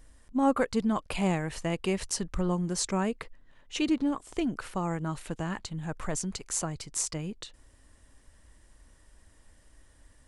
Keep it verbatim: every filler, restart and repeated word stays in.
Margaret did not care if their gifts had prolonged the strike. She did not think far enough for that in her present excited state.